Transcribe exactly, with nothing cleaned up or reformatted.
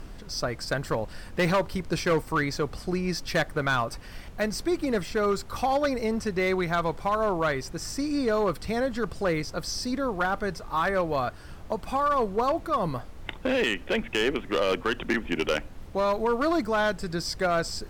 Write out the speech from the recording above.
Psych Central. They help keep the show free, so please check them out. And speaking of shows, calling in today we have Opara Rice, the C E O of Tanager Place of Cedar Rapids, Iowa. Opara, welcome. Hey, thanks, Gabe. It's uh, great to be with you today. Well, we're really glad to discuss